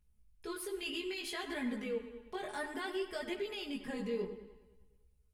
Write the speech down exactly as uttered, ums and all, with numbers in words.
तुस मिगी म्हेशा द्रंडदे ओ पर अनघा गी कदें बी नेईं निक्खरदे ओ।